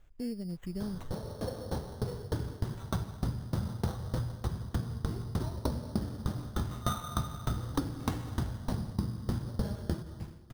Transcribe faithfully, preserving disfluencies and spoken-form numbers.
even if you don't.